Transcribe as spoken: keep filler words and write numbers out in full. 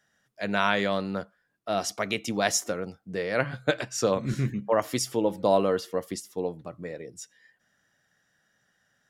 an eye on uh, spaghetti western there. So for a fistful of dollars, for a fistful of barbarians.